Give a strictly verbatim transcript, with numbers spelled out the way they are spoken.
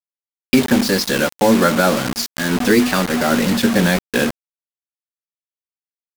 The fleet consisted of four Revellants and three Counter Guard interconnected